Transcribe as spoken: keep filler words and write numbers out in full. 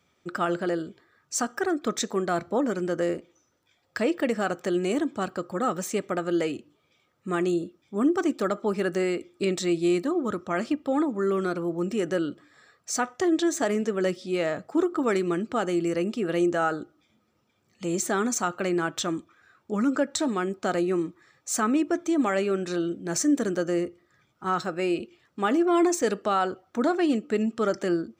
கால்களில் சக்கரம் தொற்றிக்கொண்டார் போல் இருந்தது. கை கடிகாரத்தில் நேரம் பார்க்கக்கூட அவசியப்படவில்லை. மணி ஒன்பதை தொடப்போகிறது என்று ஏதோ ஒரு பழகிப்போன உள்ளுணர்வு உந்தியதில் சட்டென்று சரிந்து விலகிய குறுக்கு வழி மண்பாதையில் இறங்கி விரைந்தாள். லேசான சாக்கடை நாற்றம், ஒழுங்கற்ற மண் தரையும் சமீபத்திய மழையொன்றில் நசிந்திருந்தது. ஆகவே மலிவான செருப்பால் புடவையின் பின்புறத்தில்